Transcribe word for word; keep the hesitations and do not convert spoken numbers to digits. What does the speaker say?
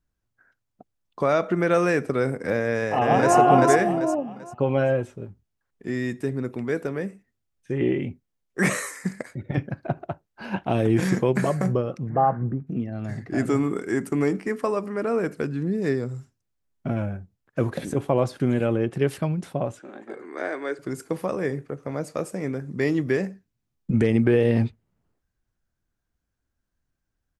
Qual é a primeira letra? É, começa com B Ah, começa. e termina com B também? Sim. Aí ficou baba, babinha, né, E tu, cara? e tu nem que falou a primeira letra, adivinhei, ó. É. É porque se eu falasse a primeira letra ia ficar muito fácil, né, cara? É, mas por isso que eu falei, pra ficar mais fácil ainda. B N B? B N B.